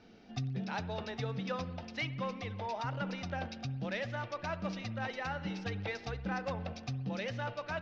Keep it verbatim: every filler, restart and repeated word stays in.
Me taco medio millón, cinco mil mojarras fritas. Por esa poca cosita ya dicen que soy tragón. Por esa poca